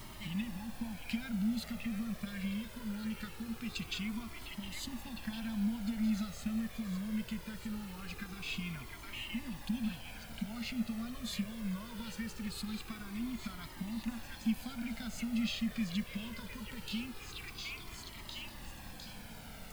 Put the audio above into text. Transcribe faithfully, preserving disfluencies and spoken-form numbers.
Negar qualquer busca por vantagem econômica competitiva ou sufocar a modernização econômica e tecnológica da China. Em outubro, Washington anunciou novas restrições para limitar a compra e fabricação de chips de ponta por Pequim